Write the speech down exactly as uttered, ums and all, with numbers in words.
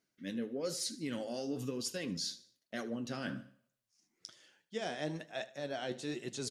And it was, you know, all of those things at one time. Yeah. And, and I, it just